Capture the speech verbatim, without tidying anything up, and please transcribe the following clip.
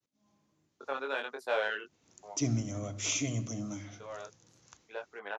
Justamente también empecé a ver como, Ты меня вообще не понимаешь. las primeras